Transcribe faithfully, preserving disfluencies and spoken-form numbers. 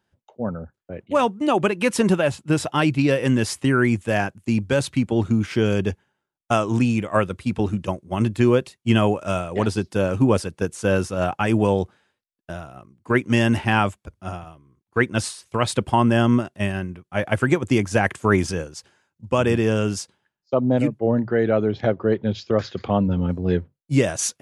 corner. But, yeah. Well, no, but it gets into this, this idea in this theory that the best people who should uh, lead are the people who don't want to do it. You know, uh, yes. what is it? Uh, who was it that says, uh, I will, uh, great men have um, greatness thrust upon them. And I, I forget what the exact phrase is, but it is. Some men you, are born great, others have greatness thrust upon them, I believe. Yes.